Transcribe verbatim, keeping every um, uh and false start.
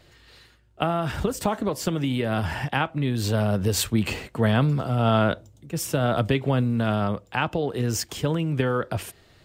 Uh, let's talk about some of the uh, app news uh, this week, Graham. Uh, I guess uh, a big one, uh, Apple is killing their